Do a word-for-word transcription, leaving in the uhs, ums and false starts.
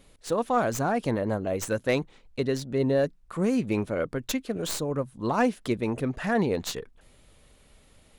So far as I can analyze the thing, it has been a craving for a particular sort of life-giving companionship.